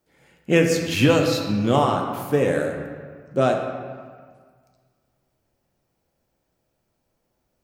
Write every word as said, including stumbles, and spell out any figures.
It's just not fair. But